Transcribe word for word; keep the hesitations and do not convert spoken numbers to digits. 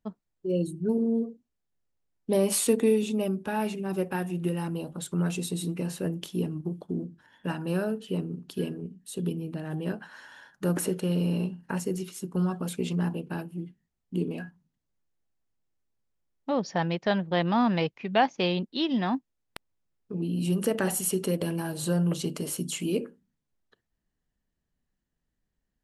les jours. Mais ce que je n'aime pas, je n'avais pas vu de la mer parce que moi, je suis une personne qui aime beaucoup la mer, qui aime, qui aime se baigner dans la mer. Donc, c'était assez difficile pour moi parce que je n'avais pas vu de mer. Oh, ça m'étonne vraiment, mais Cuba, c'est une île, non? Oui, je ne sais pas si c'était dans la zone où j'étais située.